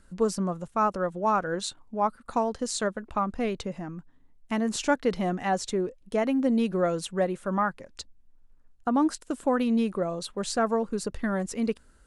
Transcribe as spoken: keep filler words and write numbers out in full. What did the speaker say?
bosom of the Father of Waters, Walker called his servant Pompey to him, and instructed him as to getting the Negroes ready for market. Amongst the forty Negroes were several whose appearance indicated